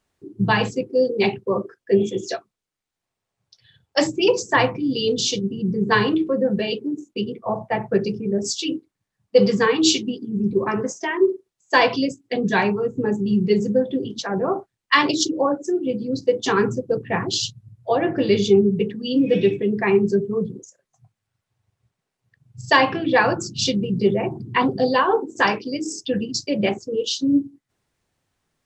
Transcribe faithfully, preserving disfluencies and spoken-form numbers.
bicycle network consist of? A safe cycle lane should be designed for the vehicle speed of that particular street. The design should be easy to understand. Cyclists and drivers must be visible to each other, and it should also reduce the chance of a crash or a collision between the different kinds of road users. Cycle routes should be direct and allow cyclists to reach their destination